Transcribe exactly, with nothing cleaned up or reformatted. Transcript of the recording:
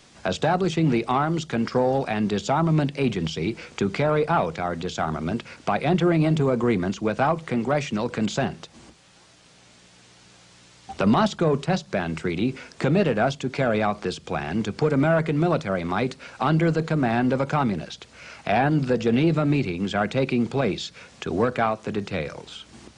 establishing the Arms Control and Disarmament Agency to carry out our disarmament by entering into agreements without congressional consent. The Moscow Test Ban Treaty committed us to carry out this plan to put American military might under the command of a communist, and the Geneva meetings are taking place to work out the details.